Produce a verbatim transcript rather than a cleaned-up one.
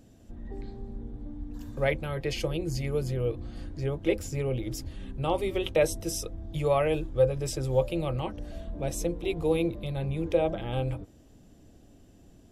Right now it is showing zero, zero, zero clicks, zero leads. Now we will test this U R L, whether this is working or not, by simply going in a new tab and